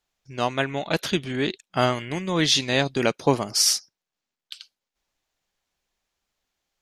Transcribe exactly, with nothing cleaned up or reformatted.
Normalement attribué à un non-originaire de la province.